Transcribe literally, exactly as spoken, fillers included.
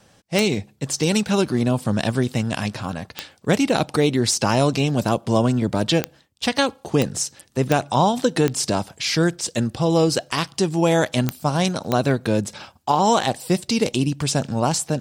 Hey, it's Danny Pellegrino from Everything Iconic. Ready to upgrade your style game without blowing your budget? Check out Quince. They've got all the good stuff, shirts and polos, activewear, and fine leather goods, all at fifty to eighty percent less than